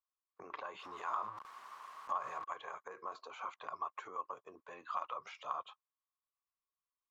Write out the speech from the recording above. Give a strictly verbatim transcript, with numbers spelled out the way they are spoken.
Im gleichen Jahr war er bei der Weltmeisterschaft der Amateure in Belgrad am Start.